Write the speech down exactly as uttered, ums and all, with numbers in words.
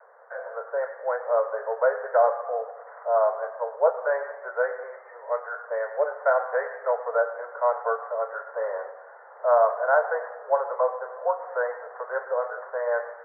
and from the standpoint of they've obeyed the gospel, um, and so what things do they need to understand? What is foundational for that new convert to understand? Um, and I think one of the most important things is for them to understand